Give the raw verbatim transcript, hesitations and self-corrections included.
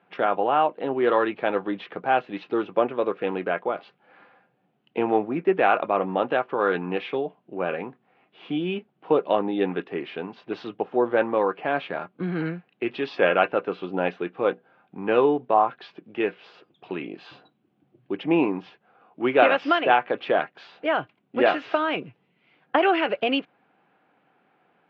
travel out, and we had already kind of reached capacity, so there was a bunch of other family back west. And when we did that, about a month after our initial wedding, he put on the invitations, this is before Venmo or Cash App, mm-hmm. it just said, I thought this was nicely put, no boxed gifts, please. Which means we got a stack money. of checks. Yeah, which yes. is fine. I don't have any